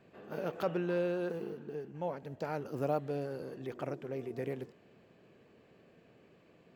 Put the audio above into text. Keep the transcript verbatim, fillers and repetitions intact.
قبل الموعد نتاع الإضراب اللي قررته الهيئة الإدارية